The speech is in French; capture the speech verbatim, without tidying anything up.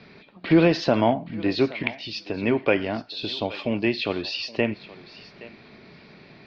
Plus récemment, des occultistes néo-païens se sont fondés sur le système.